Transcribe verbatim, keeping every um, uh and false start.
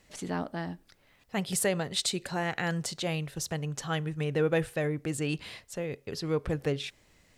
is out there. Thank you so much to Claire and to Jane for spending time with me. They were both very busy, so it was a real privilege.